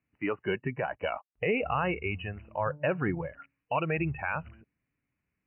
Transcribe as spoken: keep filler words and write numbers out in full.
Feels good to Geico. A I agents are everywhere, automating tasks